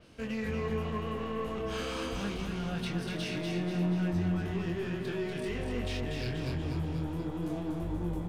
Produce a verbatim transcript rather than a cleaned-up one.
Зачем на земле ты вечный живу?